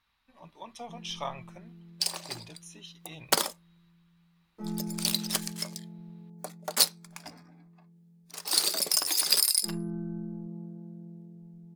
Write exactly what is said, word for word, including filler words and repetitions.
In den und unteren Schranken findet sich in